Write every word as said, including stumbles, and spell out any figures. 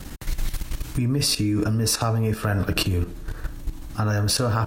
We miss you and miss having a friend like you, and I am so happy